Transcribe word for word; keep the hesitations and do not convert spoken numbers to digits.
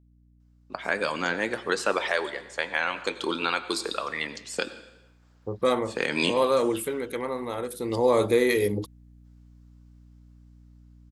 حاجة، او ان انا ناجح ولسه بحاول يعني، فاهم يعني؟ انا ممكن تقول ان انا الجزء الاولاني من الفيلم. أنا فاهمك. اه فاهمني؟ لا، والفيلم كمان انا عرفت ان هو جاي